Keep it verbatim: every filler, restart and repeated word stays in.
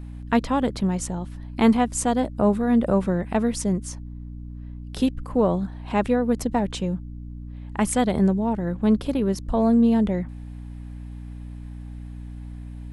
I taught it to myself, and have said it over and over ever since. Keep cool, have your wits about you. I said it in the water when Kitty was pulling me under.